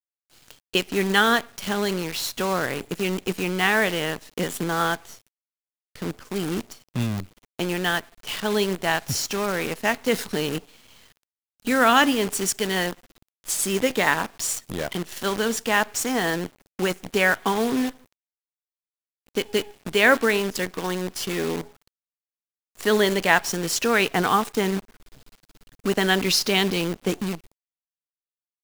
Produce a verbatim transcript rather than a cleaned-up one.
if you're not telling your story, if you if your narrative is not complete, mm. and you're not telling that story effectively, your audience is going to see the gaps yeah. and fill those gaps in with their own, th- th- their brains are going to fill in the gaps in the story, and often with an understanding that you